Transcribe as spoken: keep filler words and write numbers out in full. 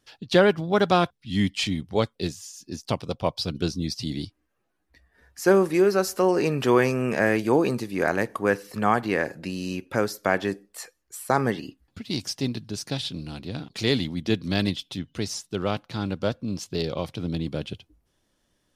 Jared, what about YouTube? What is, is Top of the Pops on BizNews T V? So viewers are still enjoying uh, your interview, Alec, with Nadia, the post-budget summary. Pretty extended discussion, Nadia. Clearly, we did manage to press the right kind of buttons there after the mini-budget.